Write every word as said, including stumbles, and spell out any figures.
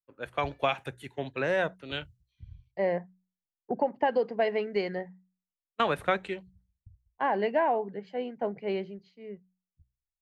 Vai ficar um quarto aqui completo, né? É. O computador tu vai vender, né? Não, vai ficar aqui. Ah, legal. Deixa aí então, que aí a gente